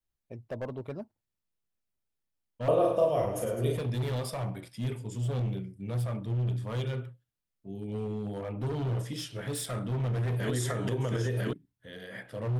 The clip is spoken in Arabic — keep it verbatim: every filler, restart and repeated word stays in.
انت برضو كده؟ اه لا طبعا، في امريكا الدنيا اصعب بكتير، خصوصا ان الناس عندهم بتفايرل، وعندهم مفيش، بحس عندهم مبادئ قوي، بحس عندهم مبادئ قوي، احترام